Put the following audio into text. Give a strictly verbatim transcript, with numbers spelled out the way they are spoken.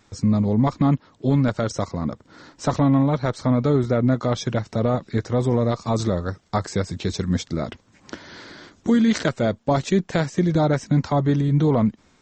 olmaqla on nəfər saxlanıb. Saxlananlar həbsxanada özlərinə qarşı rəftara etiraz olaraq aclıq aksiyası keçirmişdilər. Bu il ilk dəfə Bakı Təhsil İdarəsinin tabeliyində olan